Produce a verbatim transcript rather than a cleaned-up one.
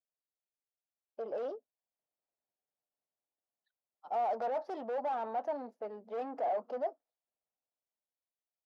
الايه؟ اه، جربت البوبا عامة في الدرينك او كده.